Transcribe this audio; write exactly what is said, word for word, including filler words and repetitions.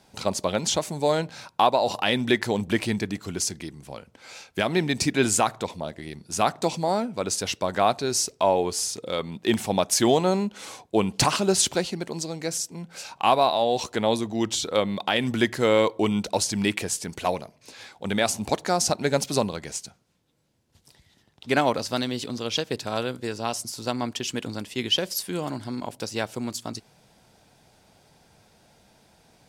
Transparenz schaffen wollen, aber auch Einblicke und Blicke hinter die Kulisse geben wollen. Wir haben ihm den Titel Sag doch mal gegeben. Sag doch mal, weil es der Spagat ist aus ähm, Informationen und Tacheles sprechen mit unseren Gästen, aber auch genauso gut ähm, Einblicke und aus dem Nähkästchen plaudern. Und im ersten Podcast hatten wir ganz besondere Gäste. Genau, das war nämlich unsere Chefetage. Wir saßen zusammen am Tisch mit unseren vier Geschäftsführern und haben auf das Jahr fünfundzwanzig